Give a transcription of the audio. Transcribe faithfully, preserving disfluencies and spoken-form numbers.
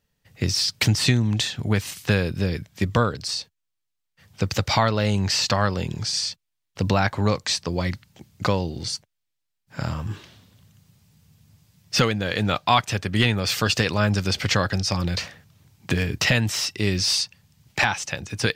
is consumed with the, the, the birds, the, the parlaying starlings, the black rooks, the white gulls. Um, so in the in the octet, at the beginning, those first eight lines of this Petrarchan sonnet, the tense is past tense. It's a